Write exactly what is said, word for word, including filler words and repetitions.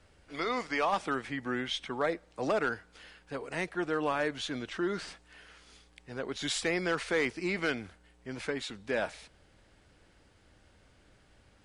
moved the author of Hebrews to write a letter that would anchor their lives in the truth and that would sustain their faith even in the face of death.